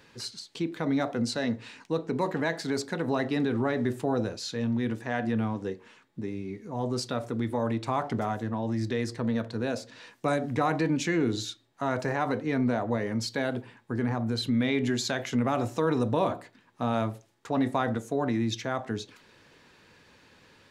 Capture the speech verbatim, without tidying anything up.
keep coming up and saying, look, the book of Exodus could have like ended right before this, and we'd have had, you know, the the all the stuff that we've already talked about in all these days coming up to this. But God didn't choose uh, to have it end that way. Instead, we're going to have this major section, about a third of the book, uh, twenty-five to forty, these chapters.